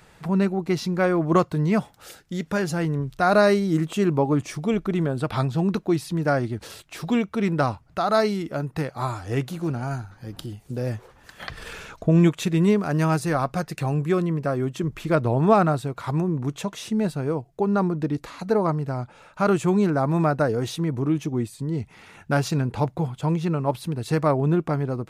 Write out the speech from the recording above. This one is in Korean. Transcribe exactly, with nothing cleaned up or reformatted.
보내고 계신가요? 물었더니요, 이팔사이 님, 딸아이 일주일 먹을 죽을 끓이면서 방송 듣고 있습니다. 이게 죽을 끓인다, 딸아이한테. 아, 애기구나, 애기. 네. 공육칠이 님, 안녕하세요. 아파트 경비원입니다. 요즘 비가 너무 안 와서요. 가뭄 무척 심해서요. 꽃나무들이 다 들어갑니다. 하루 종일 나무마다 열심히 물을 주고 있으니 날씨는 덥고 정신은 없습니다. 제발 오늘 밤이라도